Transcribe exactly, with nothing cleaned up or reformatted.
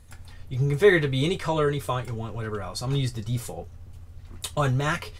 You can configure it to be any color, any font you want, whatever else. I'm going to use the default. On Mac,